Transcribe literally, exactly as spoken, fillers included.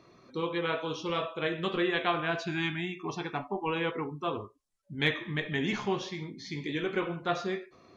Todo que la consola tra no traía cable H D M I, cosa que tampoco le había preguntado. Me, me, me dijo, sin, sin que yo le preguntase,